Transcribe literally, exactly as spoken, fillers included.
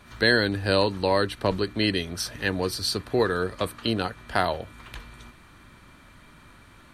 Barron held large public meetings and was a supporter of Enoch Powell.